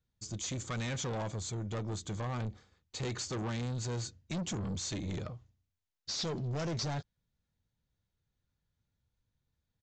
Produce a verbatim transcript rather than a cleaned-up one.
The Chief Financial Officer, Douglas Devine, takes the reins as interim C E O. So what exactly?